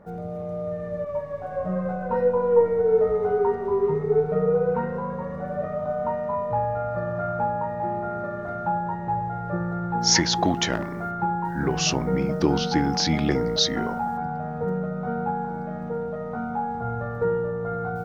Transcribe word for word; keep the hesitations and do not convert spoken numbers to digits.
Se escuchan los sonidos del silencio.